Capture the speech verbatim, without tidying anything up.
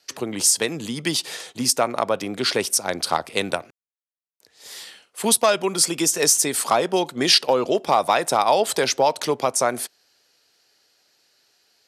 Ursprünglich Sven Liebig, ließ dann aber den Geschlechtseintrag ändern. Fußball-Bundesligist S C Freiburg mischt Europa weiter auf. Der Sportclub hat sein